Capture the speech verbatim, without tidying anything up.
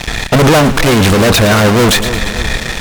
On the blank page of a letter I wrote,